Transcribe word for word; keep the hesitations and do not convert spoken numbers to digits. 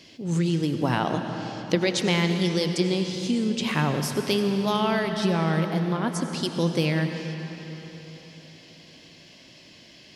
really well. The rich man, he lived in a huge house with a large yard and lots of people there.